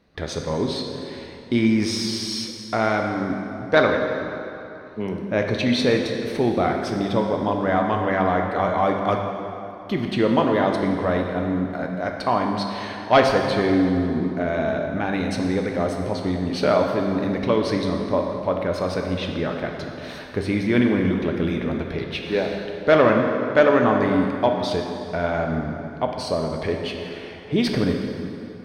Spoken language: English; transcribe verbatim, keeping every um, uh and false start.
I suppose, is um, Bellerin. Because mm. uh, you said fullbacks and you talk about Monreal. Monreal, I, I, I, I give it to you. Monreal's been great, and at, at times I said to uh, Manny and some of the other guys, and possibly even yourself, in, in the close season of the, pod, the podcast, I said he should be our captain because he's the only one who looked like a leader on the pitch. Yeah. Bellerin, Bellerin on the opposite um, opposite side of the pitch, he's coming in.